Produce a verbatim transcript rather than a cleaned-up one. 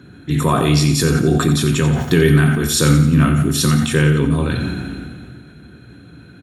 be quite easy to walk into a job doing that with some, you know, with some actuarial knowledge.